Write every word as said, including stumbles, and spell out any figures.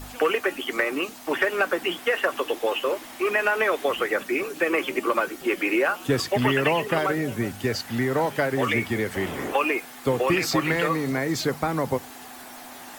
πολύ πετυχημένη, που θέλει να πετύχει και σε αυτό το πόστο. Είναι ένα νέο πόστο για αυτή, δεν έχει διπλωματική εμπειρία. Και σκληρό καρύδι, και σκληρό καρύδι, κύριε φίλε. Πολύ. Το πολύ, τι πολύ σημαίνει το... να είσαι πάνω από